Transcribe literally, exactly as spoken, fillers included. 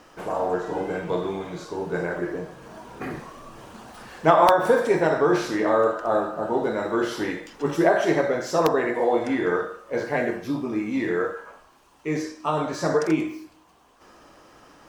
Flowers go, then balloons go, then everything. Now our fiftieth anniversary, our, our, our golden anniversary, which we actually have been celebrating all year as a kind of jubilee year, is on December eighth.